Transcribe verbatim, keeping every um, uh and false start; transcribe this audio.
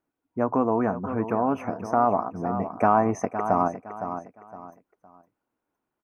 有個老人去左長沙灣永寧街食齋